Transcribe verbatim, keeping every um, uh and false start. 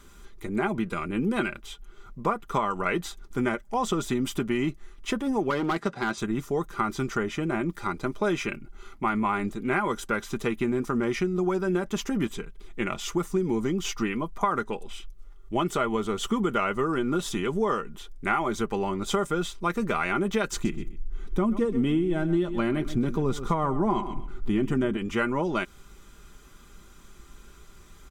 can now be done in minutes. But, Carr writes, the net also seems to be chipping away my capacity for concentration and contemplation. My mind now expects to take in information the way the net distributes it, in a swiftly moving stream of particles. Once I was a scuba diver in the sea of words. Now I zip along the surface like a guy on a jet ski. Don't get me and the Atlantic's Nicholas Carr wrong. The Internet in general and